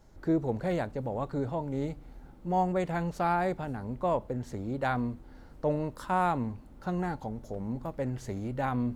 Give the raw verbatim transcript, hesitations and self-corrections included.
คือผมแค่อยากจะบอกว่าคือห้องนี้มองไปทางซ้ายผนังก็เป็นสีดำตรงข้ามข้างหน้าของผมก็เป็นสีด